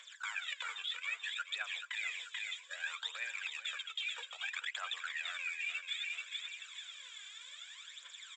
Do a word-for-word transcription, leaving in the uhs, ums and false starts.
paradossalmente sappiamo che eh, governi di un certo tipo, come è capitato negli anni